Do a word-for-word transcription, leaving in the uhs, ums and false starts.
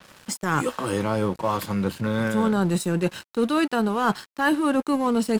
した。いや、偉いお母さんですね。そうなんですよ。で、届いたのは台風ろくごうの接